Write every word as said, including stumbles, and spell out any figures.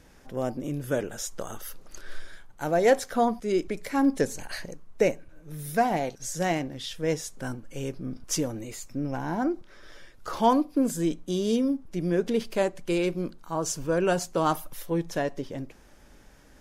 worden in Wöllersdorf. Aber jetzt kommt die pikante Sache, denn weil seine Schwestern eben Zionisten waren, konnten sie ihm die Möglichkeit geben, aus Wöllersdorf frühzeitig entfernen.